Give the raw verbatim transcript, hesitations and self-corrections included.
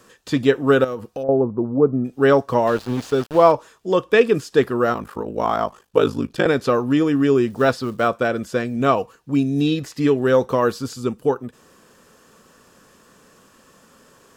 to get rid of all of the wooden rail cars. And he says, well, look, they can stick around for a while. But his lieutenants are really, really aggressive about that and saying, no, we need steel rail cars. This is important.